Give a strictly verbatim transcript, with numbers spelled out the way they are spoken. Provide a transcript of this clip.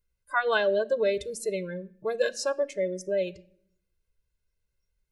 Carlyle led the way to a sitting room, where the supper tray was laid.